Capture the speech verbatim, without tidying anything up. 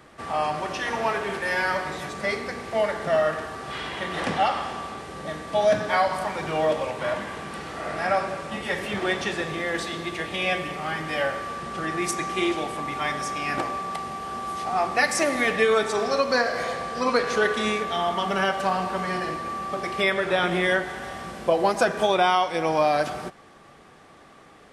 Um, what you're going to want to do now is just take the component card, pick it up, and pull it out from the door a little bit. And that'll give you a few inches in here so you can get your hand behind there to release the cable from behind this handle. Um, next thing we're going to do, it's a little bit, a little bit tricky. Um, I'm going to have Tom come in and put the camera down here. But once I pull it out, it'll uh,